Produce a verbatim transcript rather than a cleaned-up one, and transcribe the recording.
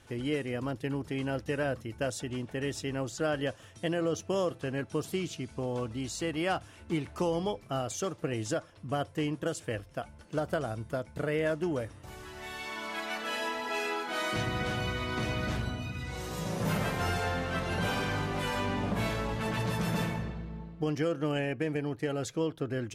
che ieri ha mantenuto inalterati i tassi di interesse in Australia, e nello sport, nel posticipo di Serie A, il Como a sorpresa batte in trasferta l'Atalanta tre a due. Buongiorno e benvenuti all'ascolto del